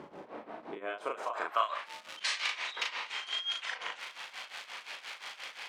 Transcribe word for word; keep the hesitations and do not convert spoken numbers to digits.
Yeah, that's what I fucking thought.